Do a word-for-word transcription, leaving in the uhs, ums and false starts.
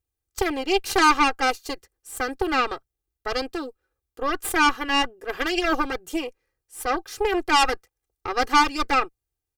च निरीक्षाः काश्चित् सन्तु नाम, परन्तु प्रोत्साहनाग्रहणयोः मध्ये सौक्ष्म्यं तावत् अवधार्यताम्।